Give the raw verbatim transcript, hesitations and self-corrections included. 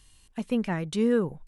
I think I do.